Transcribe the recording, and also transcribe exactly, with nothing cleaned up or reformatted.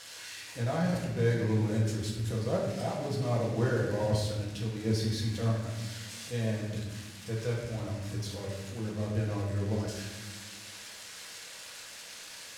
And I have to beg a little interest because I, I was not aware of Austin until the S E C tournament. And at that point, it's like, where have I been all your life?